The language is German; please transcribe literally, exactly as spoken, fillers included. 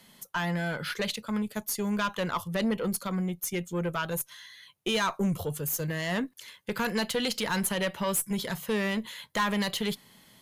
eine schlechte Kommunikation gab, denn auch wenn mit uns kommuniziert wurde, war das eher unprofessionell. Wir konnten natürlich die Anzahl der Posts nicht erfüllen, da wir natürlich